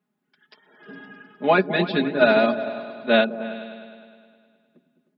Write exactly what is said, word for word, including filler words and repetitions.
My wife mentioned uh, that